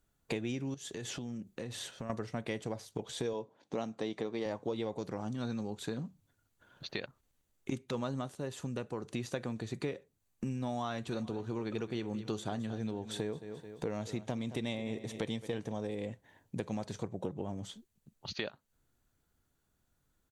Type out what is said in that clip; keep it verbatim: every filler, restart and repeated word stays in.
Que Virus es un es una persona que ha hecho bas- boxeo durante, creo que ya cu- lleva cuatro años haciendo boxeo. Hostia. Y Tomás Maza es un deportista que aunque sí que no ha hecho tanto boxeo, porque creo que lleva un dos años haciendo boxeo, pero aún así también tiene experiencia en el tema de, de combates cuerpo a cuerpo, vamos. Hostia.